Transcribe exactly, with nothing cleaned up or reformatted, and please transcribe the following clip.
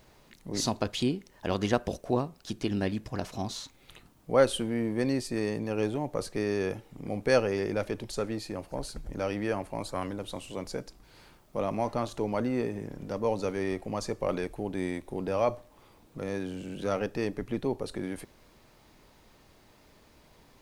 oui. sans papier. Alors déjà, pourquoi quitter le Mali pour la France ? Ouais, venir, c'est une raison parce que mon père, il a fait toute sa vie ici en France. Il est arrivé en France en dix-neuf cent soixante-sept. Voilà, moi, quand j'étais au Mali, d'abord, j'avais commencé par les cours, des, cours d'arabe. Mais j'ai arrêté un peu plus tôt parce que j'ai fait